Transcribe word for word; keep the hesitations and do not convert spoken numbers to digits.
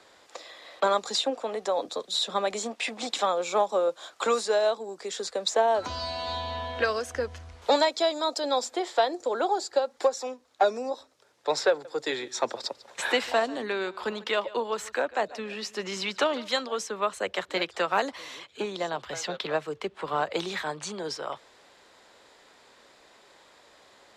On a l'impression qu'on est dans, dans, sur un magazine public, enfin, genre euh, Closer ou quelque chose comme ça. L'horoscope. On accueille maintenant Stéphane pour l'horoscope. Poisson, amour, pensez à vous protéger, c'est important. Stéphane, le chroniqueur horoscope, a tout juste dix-huit ans. Il vient de recevoir sa carte électorale et il a l'impression qu'il va voter pour un, élire un dinosaure.